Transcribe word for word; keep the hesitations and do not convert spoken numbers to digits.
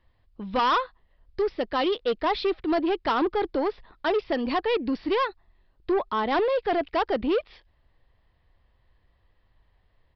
वा! तू सकाळी एका शिफ्टमध्ये काम करतोस आणि संध्याकाळी दुसऱ्या. तू आराम नाही करत का कधीच?